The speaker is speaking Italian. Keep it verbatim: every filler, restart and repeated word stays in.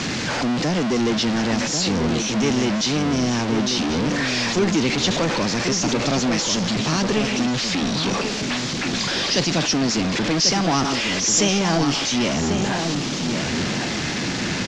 Contare delle generazioni e delle genealogie vuol dire che c'è qualcosa che è stato trasmesso di padre in figlio. Cioè ti faccio un esempio, pensiamo a Sealtiel.